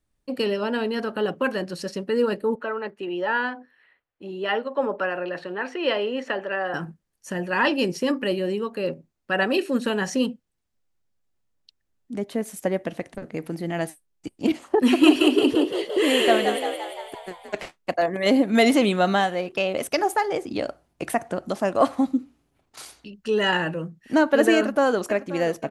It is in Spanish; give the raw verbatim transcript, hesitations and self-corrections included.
que le van a venir a tocar la puerta. Entonces siempre digo, hay que buscar una actividad y algo como para relacionarse y ahí saldrá, saldrá alguien siempre. Yo digo que para mí funciona así. De hecho, eso estaría perfecto que funcionara así. Sí, también es- me, me dice mi mamá de que es que no sales y yo, exacto, no salgo. Y claro, No, pero sí he pero tratado de buscar actividades